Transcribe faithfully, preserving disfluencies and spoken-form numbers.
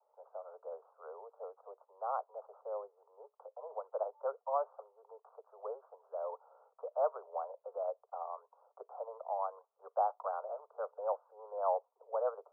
Smith owner goes through. So, so it's not necessarily unique to anyone, but I, there are some unique situations, though, to everyone that, um, depending on your background, I don't care if male, female, whatever the